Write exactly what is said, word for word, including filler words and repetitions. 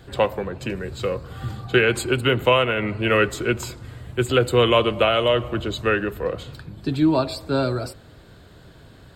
talk for my teammates. So, so yeah, it's it's been fun, and you know, it's it's it's led to a lot of dialogue, which is very good for us. Did you watch the rest?